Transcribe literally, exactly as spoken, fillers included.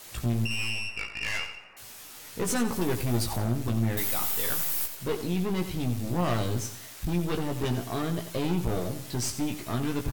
Twin. It's unclear if he was home when Mary got there, but even if he was, he would have been unable to speak under the